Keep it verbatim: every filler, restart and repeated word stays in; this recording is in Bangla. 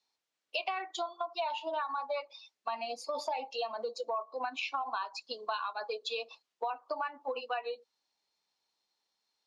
এটার জন্য কি আসলে আমাদের মানে সোসাইটি, আমাদের যে বর্তমান সমাজ কিংবা আমাদের যে বর্তমান পরিবারের